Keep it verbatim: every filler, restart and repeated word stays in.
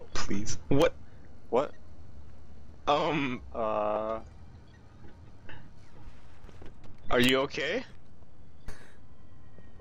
Please. What? What? Um. Uh. Are you okay?